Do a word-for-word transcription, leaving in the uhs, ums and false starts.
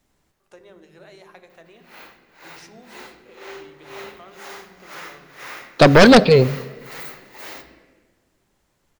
تانية من غير اي حاجه تانية بنشوف بنتكلم معاهم. طب بقول لك ايه،